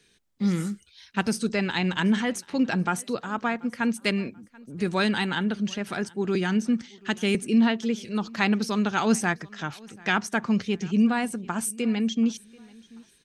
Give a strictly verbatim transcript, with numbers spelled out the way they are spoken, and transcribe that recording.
Mhm. Hattest du denn einen Anhaltspunkt, an was du arbeiten kannst? Denn wir wollen einen anderen Chef als Bodo Jansen, hat ja jetzt inhaltlich noch keine besondere Aussagekraft. Gab es da konkrete Hinweise, was den Menschen nicht